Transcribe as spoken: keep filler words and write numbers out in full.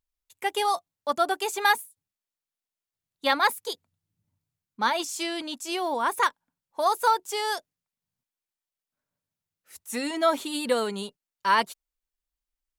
きっかけをお届けします。山好き、毎週日曜朝放送中。普通のヒーローに飽き